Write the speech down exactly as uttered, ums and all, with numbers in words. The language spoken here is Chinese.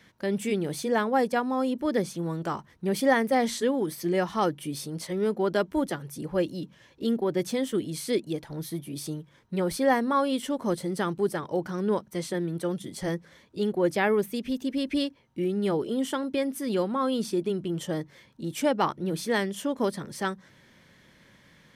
根据纽西兰外交贸易部的新闻稿，纽西兰在十五、十六号举行成员国的部长级会议，英国的签署仪式也同时举行。纽西兰贸易出口成长部长欧康诺在声明中指称，英国加入 C P T P P 与纽英双边自由贸易协定并存，以确保纽西兰出口厂商